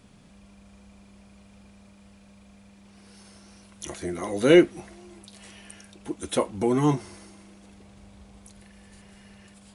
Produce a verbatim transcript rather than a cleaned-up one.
I think that'll do. Put the top bun on.